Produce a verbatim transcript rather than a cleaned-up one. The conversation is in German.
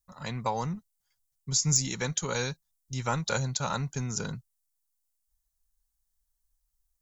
einbauen, müssen Sie eventuell die Wand dahinter anpinseln.